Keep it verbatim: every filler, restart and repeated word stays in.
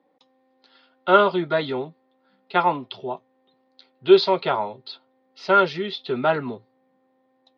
un rue Bayon, quarante-trois, deux cent quarante, Saint-Just-Malmont